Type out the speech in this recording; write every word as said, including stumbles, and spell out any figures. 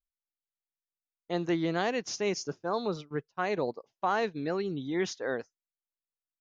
In the United States, the film was retitled Five Million Years to Earth.